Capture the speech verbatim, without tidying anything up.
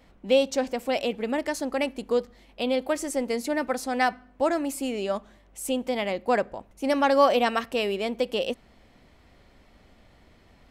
De hecho, este fue el primer caso en Connecticut en el cual se sentenció a una persona por homicidio sin tener el cuerpo. Sin embargo, era más que evidente que